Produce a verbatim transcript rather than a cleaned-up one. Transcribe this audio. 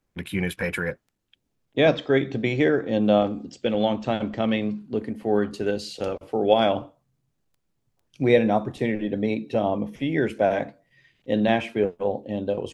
the Q News Patriot. Yeah, it's great to be here, and um, it's been a long time coming. Looking forward to this uh, for a while. We had an opportunity to meet um, a few years back in Nashville, and uh, it was